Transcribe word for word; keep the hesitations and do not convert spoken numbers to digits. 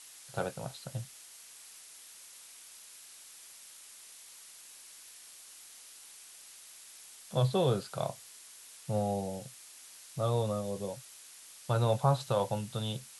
食べてましたね。あ、そうですか。おー、なるほど、なるほど。まあでもパスタは本当に